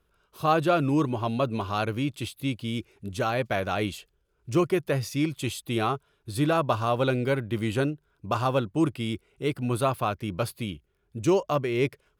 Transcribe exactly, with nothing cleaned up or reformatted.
خواجہ نور محمد مہاروی چشتی کی جائے پیدائش، جو کہ تحصیل چشتیاں، ضلع بہاولنگر، ڈویژن بہاولپور کی ایک مضافاتی بستی جو اب ایک